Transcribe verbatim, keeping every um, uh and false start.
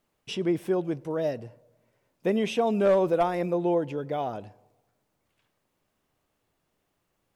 shall be filled with bread. Then you shall know that I am the Lord your God.